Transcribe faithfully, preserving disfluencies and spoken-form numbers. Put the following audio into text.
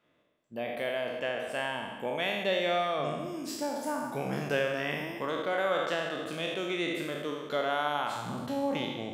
だからたさん、ごめんだよ。うん、スタッフさん、ごめんだよね。これからはちゃんと爪研ぎで爪研ぐから。その通り。